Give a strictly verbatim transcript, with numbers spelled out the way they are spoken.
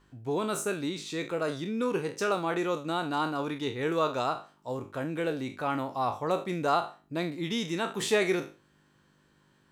ಬೋನಸ್ಸಲ್ಲಿ ಶೇಕಡ ಇನ್ನೂರ್ ಹೆಚ್ಚಳ ಮಾಡಿರೋದ್ನ ನಾನ್ ಅವ್ರಿಗೆ ಹೇಳ್ವಾಗ ಅವ್ರ್ ಕಣ್ಗಳಲ್ಲಿ ಕಾಣೋ ಆ ಹೊಳಪಿಂದ ನಂಗ್ ಇಡೀ ದಿನ ಖುಷಿಯಾಗಿರತ್.